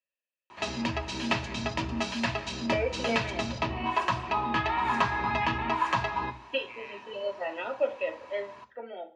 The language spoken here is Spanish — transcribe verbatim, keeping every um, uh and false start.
Sí, sí, sí, sí, o sea, ¿no? Porque es como